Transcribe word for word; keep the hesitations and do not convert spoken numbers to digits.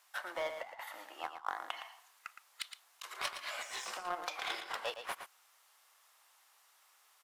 from Bed Bath and Beyond. Someone